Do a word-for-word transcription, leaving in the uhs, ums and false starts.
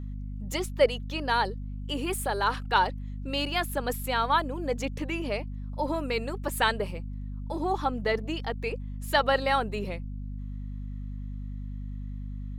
ਜਿਸ ਤਰੀਕੇ ਨਾਲ ਇਹ ਸਲਾਹਕਾਰ ਮੇਰੀਆਂ ਸਮੱਸਿਆਵਾਂ ਨੂੰ ਨਜਿੱਠਦੀ ਹੈ, ਉਹ ਮੈਨੂੰ ਪਸੰਦ ਹੈ। ਉਹ ਹਮਦਰਦੀ ਅਤੇ ਸਬਰ ਲਿਆਉਂਦੀ ਹੈ।